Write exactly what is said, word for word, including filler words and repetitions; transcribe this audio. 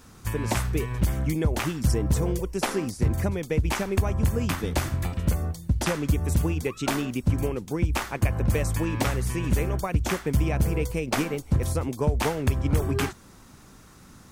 finna spit. You know he's in tune with the season. Come in, baby, tell me why you leaving. Tell me if it's weed that you need. If you wanna breathe, I got the best weed, minus C's. Ain't nobody tripping, V I P they can't get in. If something go wrong, then you know we get